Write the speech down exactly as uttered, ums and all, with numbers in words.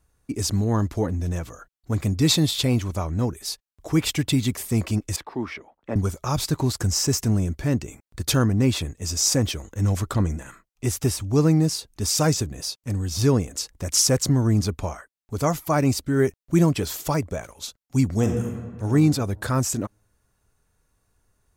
is more important than ever. When conditions change without notice, quick strategic thinking is crucial. And with obstacles consistently impending, determination is essential in overcoming them. It's this willingness, decisiveness, and resilience that sets Marines apart. With our fighting spirit, we don't just fight battles, we win them. Marines are the constant...